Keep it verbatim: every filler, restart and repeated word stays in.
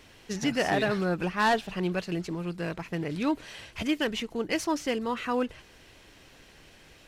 جديد ارام بالحاج، فرحانين برشا اللي انت موجوده بحثنا اليوم. حديثنا باش يكون اسونسيلمون حول